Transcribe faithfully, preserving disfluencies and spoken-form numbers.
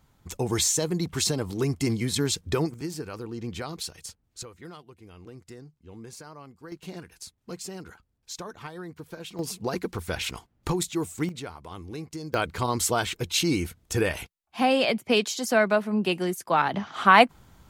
Over seventy percent of LinkedIn users don't visit other leading job sites. So if you're not looking on LinkedIn, you'll miss out on great candidates like Sandra. Start hiring professionals like a professional. Post your free job on linkedin.com slash achieve today. Hey, it's Paige DeSorbo from Giggly Squad. Hi.